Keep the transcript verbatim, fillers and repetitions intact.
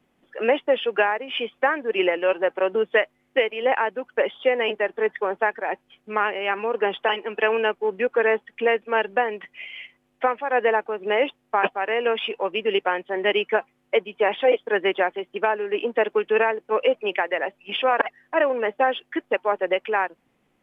Meșteșugarii și standurile lor de produse. Serile aduc pe scenă interpreți consacrați. Maya Morgenstein împreună cu Bucharest Klezmer Band, Fanfara de la Cosmești, Parparelo și Ovidiu Lipan Țăndărică. Ediția a șaisprezecea a Festivalului Intercultural Proetnica de la Sighișoara are un mesaj cât se poate de clar.